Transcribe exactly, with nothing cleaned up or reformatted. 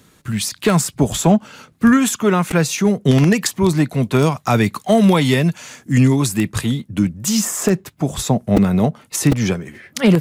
plus quinze pour cent. Plus que l'inflation, on explose les compteurs avec en moyenne une hausse des prix de dix-sept pour cent en un an. C'est du jamais vu. Et le